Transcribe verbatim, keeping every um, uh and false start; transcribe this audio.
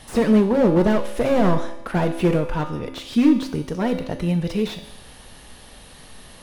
"Certainly will, without fail," cried Fyodor Pavlovitch, hugely delighted at the invitation.